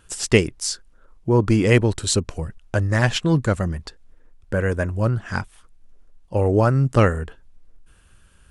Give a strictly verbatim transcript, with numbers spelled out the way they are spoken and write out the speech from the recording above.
states will be able to support a national government better than one half or one third